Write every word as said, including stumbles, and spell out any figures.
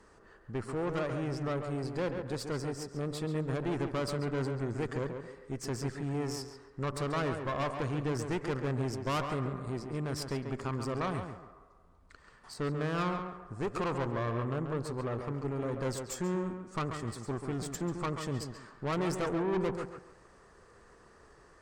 Before that he is like he is dead, just as it's mentioned in the hadith, the person who doesn't do dhikr, it's as if he is not alive, but after he does dhikr, then his batin, his inner state becomes alive. So now, dhikr of Allah, remembrance of Allah, alhamdulillah, does two functions, fulfills two functions. One is that all the